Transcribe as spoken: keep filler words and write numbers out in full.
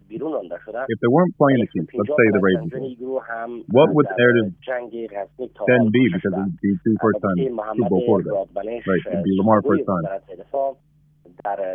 بیرون رانده شدن. If they weren't playing against, let's say the Ravens, what would the narrative then be? Because it would be two first time Super Bowl quarterbacks. Right, it would be Lamar first time.